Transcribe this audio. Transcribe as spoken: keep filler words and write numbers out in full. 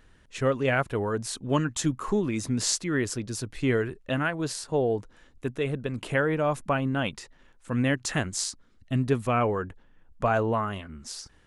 Shortly afterwards, one or two coolies mysteriously disappeared, and I was told that they had been carried off by night from their tents and devoured by lions.